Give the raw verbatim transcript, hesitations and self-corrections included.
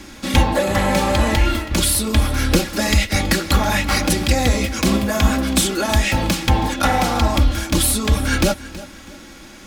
无数的悲，可快点给我拿出来。